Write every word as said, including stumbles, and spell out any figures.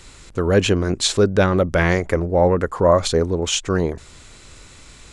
The regiment slid down a bank and wallowed across a little stream.